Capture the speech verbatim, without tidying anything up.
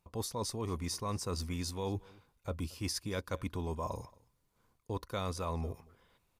a poslal svojho vyslanca s výzvou, aby Chizkia kapituloval. Odkázal mu: